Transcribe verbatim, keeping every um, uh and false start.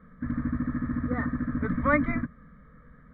Yeah. It's blinking?